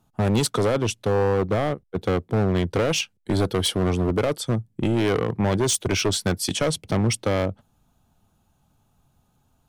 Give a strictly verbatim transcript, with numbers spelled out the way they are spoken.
Они сказали, что да, это полный трэш, из этого всего нужно выбираться, и молодец, что решился на это сейчас, потому что